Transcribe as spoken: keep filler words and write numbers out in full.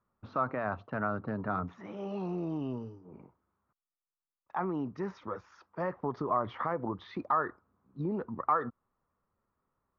Suck ass ten out of ten times. Dang. I mean, disrespectful to our tribal chief, our, you know, our